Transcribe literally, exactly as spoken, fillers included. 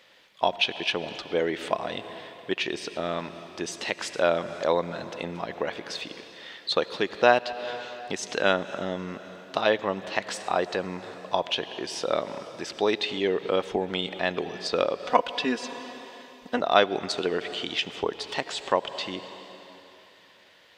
object which I want to verify, which is um, this text uh, element in my graphics view. So I click that. It's the uh, um, diagram text item object is um, displayed here uh, for me, and all its uh, properties. And I will insert a verification for its text property.